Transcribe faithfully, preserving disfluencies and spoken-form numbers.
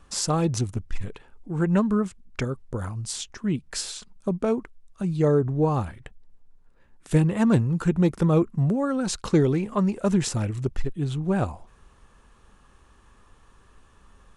sides of the pit were a number of dark brown streaks, about a yard wide. Van Emmon could make them out more or less clearly on the other side of the pit as well.